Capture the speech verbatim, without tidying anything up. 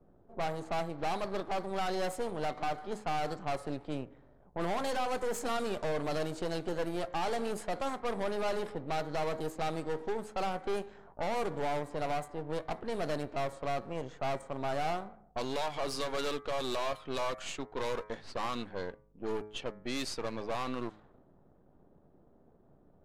साहिब दामत बरकातुहु आलिया से मुलाकात की सआदत हासिल की। उन्होंने दावत इस्लामी और मदनी चैनल के जरिए आलमी सतह पर होने वाली खिदमत दावत इस्लामी को खूब सराहते और दुआओं से नवाजते हुए अपने मदनी तासुरात में इरशाद फरमाया, अल्लाह अज़्ज़ा वजल का लाख लाख शुक्र और एहसान है जो छब्बीस रमजानुल